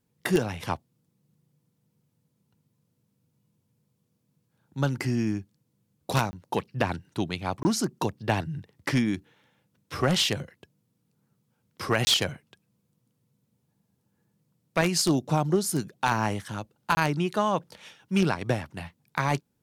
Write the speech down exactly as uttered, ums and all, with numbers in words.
คืออะไรครับมันคือความกดดันถูกไหมครับรู้สึกกดดันคือ pressured pressured ไปสู่ความรู้สึกอายครับอายนี่ก็มีหลายแบบนะอาย